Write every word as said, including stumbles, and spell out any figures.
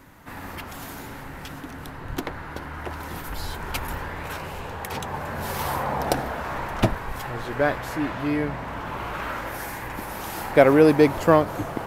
There's your back seat view. Got a really big trunk.